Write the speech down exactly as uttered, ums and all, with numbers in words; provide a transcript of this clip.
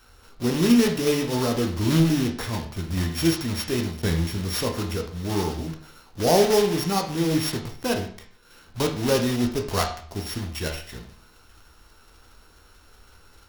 When Lena gave a rather gloomy account of the existing state of things in the suffragette world, Waldo was not merely sympathetic, but ready with the practical suggestion.